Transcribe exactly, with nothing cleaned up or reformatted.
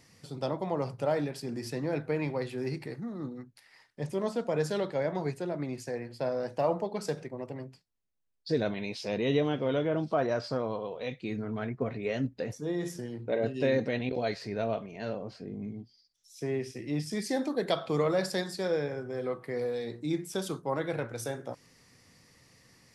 presentaron como los trailers y el diseño del Pennywise, yo dije que "Hmm, esto no se parece a lo que habíamos visto en la miniserie". O sea, estaba un poco escéptico, no te miento. Sí, la miniserie yo me acuerdo que era un payaso X, normal y corriente, Sí, sí. pero este Y Pennywise sí daba miedo, sí. sí, sí. Y sí siento que capturó la esencia de, de lo que It se supone que representa.